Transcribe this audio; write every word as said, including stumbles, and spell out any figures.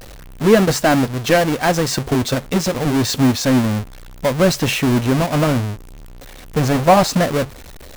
We understand that the journey as a supporter isn't always smooth sailing, but rest assured you're not alone. There's a vast network